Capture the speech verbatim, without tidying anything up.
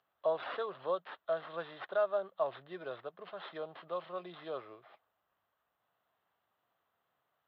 Els seus vots es registraven als llibres de professions dels religiosos.